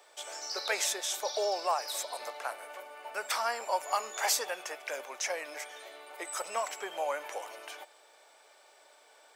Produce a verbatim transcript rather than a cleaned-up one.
the basis for all life on the planet. In a time of unprecedented global change, it could not be more important.